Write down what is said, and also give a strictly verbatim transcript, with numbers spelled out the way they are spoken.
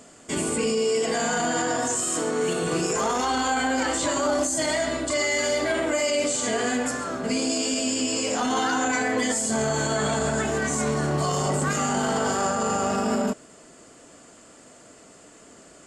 Feed us, we are a chosen generation, we are the sons of God.